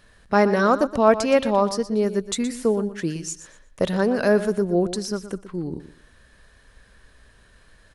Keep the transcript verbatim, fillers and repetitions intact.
By now the party had halted near the two thorn trees that hung over the waters of the pool.